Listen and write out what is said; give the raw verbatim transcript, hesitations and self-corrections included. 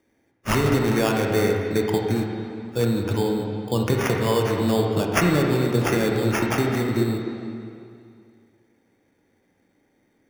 Viene miliarde de, de copii într-un context tehnologic nou, la cei mai buni de cei mai buni și cei din, din